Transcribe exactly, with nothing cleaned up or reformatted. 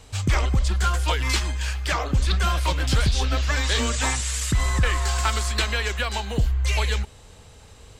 Girl, what you done for me? Girl, what you done for me? Just wanna praise your name. Hey, I'm a senior, you're my mom.